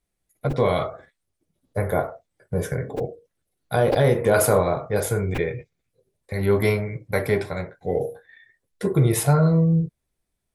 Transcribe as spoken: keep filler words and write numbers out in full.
あとは、なんか、なんですかね、こう、あえ、あえて朝は休んで、なんか予言だけとかなんかこう、特にさん